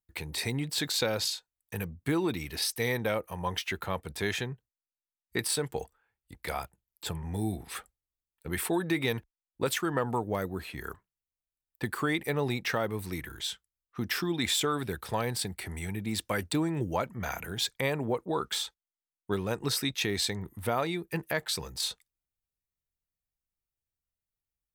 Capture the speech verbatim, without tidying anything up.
continued success, and ability to stand out amongst your competition? It's simple. You got to move. Now, before we dig in, let's remember why we're here. To create an elite tribe of leaders who truly serve their clients and communities by doing what matters and what works, relentlessly chasing value and excellence.